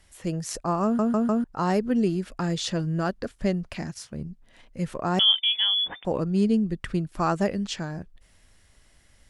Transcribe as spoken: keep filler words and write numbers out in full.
things are, I believe I shall not offend Catherine if I for a meeting between father and child.